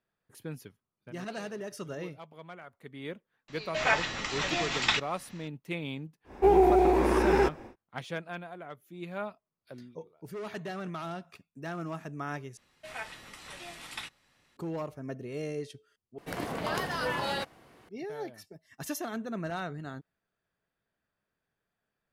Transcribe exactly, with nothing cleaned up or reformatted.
اكسبنسيف يا هذا هذا اللي اقصده. ايه ابغى ملعب كبير قطعه تعرف وتقعد الجراس مينتيند عشان انا العب فيها ال... وفي واحد دائما معاك دائما واحد معاك يس... كور في مدري ايش و... يا اكسب... اساسا عندنا ملاعب هنا